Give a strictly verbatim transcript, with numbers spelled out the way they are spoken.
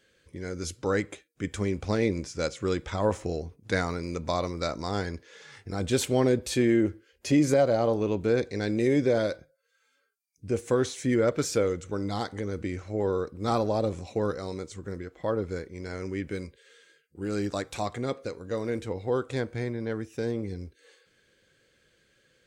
you know, this break between planes that's really powerful down in the bottom of that mine. And I just wanted to tease that out a little bit. And I knew that the first few episodes were not going to be horror. Not a lot of horror elements were going to be a part of it, you know, and we'd been really like talking up that we're going into a horror campaign and everything. And